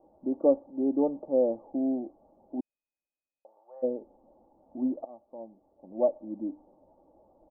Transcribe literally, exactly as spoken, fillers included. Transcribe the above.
because they don't care who, who where we are from and what we did.